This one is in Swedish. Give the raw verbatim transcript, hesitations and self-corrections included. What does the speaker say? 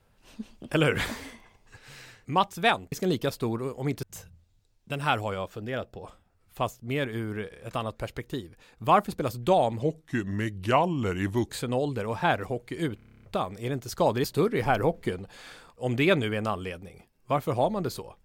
Eller hur? Mats Wendt är lika stor, om inte... Den här har jag funderat på. Fast mer ur ett annat perspektiv. Varför spelas damhockey med galler i vuxen ålder och herrhockey utan? Är det inte skador större i herrhockeyn? Om det nu är en anledning. Varför har man det så?